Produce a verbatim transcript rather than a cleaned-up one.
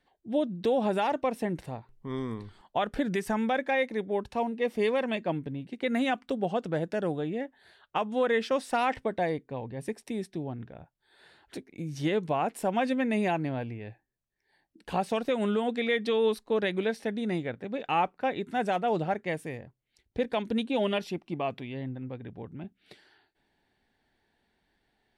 वो दो हज़ार परसेंट था। और फिर दिसंबर का एक रिपोर्ट था उनके फेवर में कंपनी की कि नहीं अब तो बहुत बेहतर हो गई है, अब वो रेशो साठ बटा एक का हो गया, सिक्सटी इज टू वन का। तो ये बात समझ में नहीं आने वाली है, खासतौर से उन लोगों के लिए जो उसको रेगुलर स्टडी नहीं करते। भाई आपका इतना ज़्यादा उधार कैसे है? फिर कंपनी की ओनरशिप की बात हुई है हिंडनबर्ग रिपोर्ट में।